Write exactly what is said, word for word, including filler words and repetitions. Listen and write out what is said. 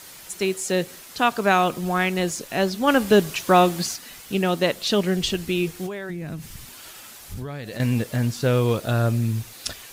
States to talk about wine as, as one of the drugs, you know, that children should be wary of. Right, and and so um,